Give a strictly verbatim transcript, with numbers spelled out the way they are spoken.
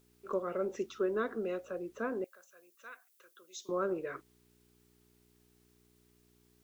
garrantzitsuenak meatzaritza, nekazaritza eta turismoa dira.